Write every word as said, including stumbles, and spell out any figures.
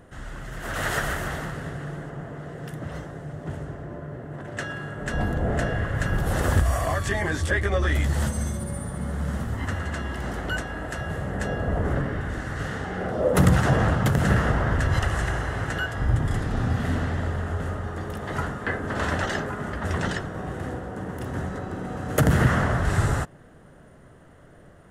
Our team has taken the lead.